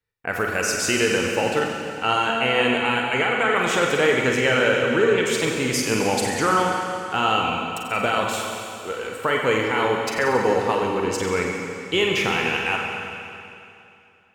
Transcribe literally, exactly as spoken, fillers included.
effort has succeeded and faltered. Uh, and I, I got him back on the show today because he had a, a really interesting piece in the Wall Street Journal um, about, uh, frankly, how terrible Hollywood is doing in China at